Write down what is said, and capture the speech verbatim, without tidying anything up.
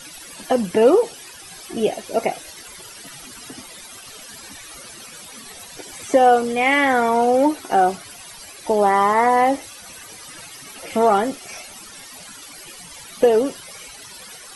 A boat? Yes, okay. So now, oh, glass, front, boat,